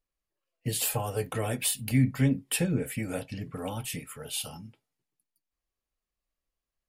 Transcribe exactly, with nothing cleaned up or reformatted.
His father gripes, "You'd drink too if you had Liberace for a son."